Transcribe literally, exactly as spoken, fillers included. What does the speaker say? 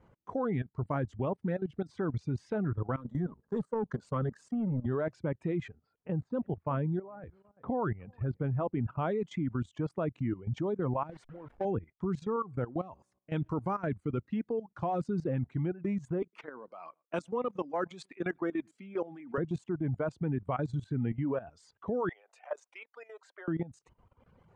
Corient provides wealth management services centered around you. They focus on exceeding your expectations and simplifying your life. Corient has been helping high achievers just like you enjoy their lives more fully, preserve their wealth, and provide for the people, causes, and communities they care about. As one of the largest integrated fee-only registered investment advisors in the U S, Corient has deeply experienced